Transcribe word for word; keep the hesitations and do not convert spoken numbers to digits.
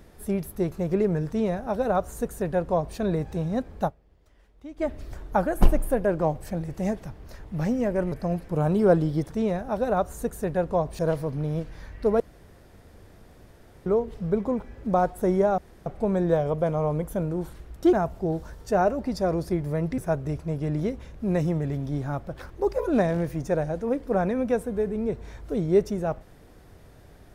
Seats देखने के लिए मिलती हैं अगर आप सिक्स सीटर का ऑप्शन लेते हैं तब, ठीक है। अगर सिक्स सीटर का ऑप्शन लेते हैं तब। वहीं अगर मैं बताऊँ पुरानी वाली की हैं अगर आप सिक्स सीटर का ऑप्शन है अपनी तो भाई लो बिल्कुल बात सही है, आपको मिल जाएगा पैनोरामिक सनरूफ, ठीक है। आपको चारों की चारों सीट वेंटी साथ देखने के लिए नहीं मिलेंगी यहाँ पर, वो केवल नए में फीचर आया तो भाई पुराने में कैसे दे देंगे। तो ये चीज़ आप